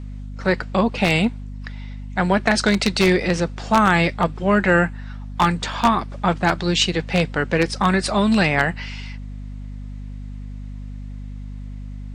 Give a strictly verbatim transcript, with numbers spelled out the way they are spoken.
Click OK, and what that's going to do is apply a border on top of that blue sheet of paper, but it's on its own layer.